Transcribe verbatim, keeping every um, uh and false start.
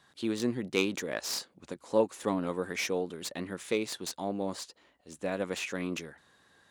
He was in her day dress, with a cloak thrown over her shoulders, and her face was almost as that of a stranger.